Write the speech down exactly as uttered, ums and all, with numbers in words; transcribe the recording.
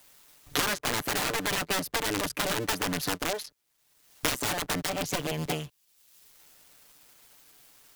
¿Quieres conocer algo de lo que esperan los clientes de nosotros? Pasa a la pantalla siguiente.